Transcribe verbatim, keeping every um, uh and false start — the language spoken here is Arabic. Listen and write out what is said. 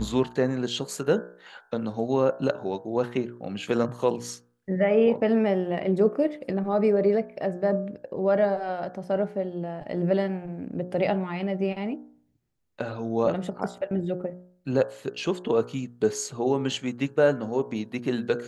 منظور تاني للشخص ده، إن هو لأ، هو جواه خير، هو مش فيلن خالص. زي هو فيلم ال- الجوكر اللي هو بيوري لك اسباب ورا تصرف ال- الفيلن بالطريقه المعينه دي يعني. هو ولا مش شفتش فيلم الجوكر؟ لا، ف- شفته اكيد، بس هو مش بيديك بقى ان هو بيديك الباك